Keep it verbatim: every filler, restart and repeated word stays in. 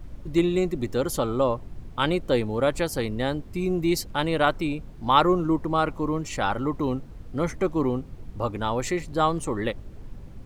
दिल्लींत भितर सरलो आनी तैमुराच्या सैन्यान तीन दीस आनी राती मारून लुटमार करून शार लुटून, नश्ट करून, भग्नावशेश जावन सोडले.